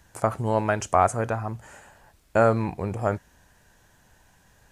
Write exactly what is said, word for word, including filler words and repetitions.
einfach nur meinen Spaß heute haben ähm, und heute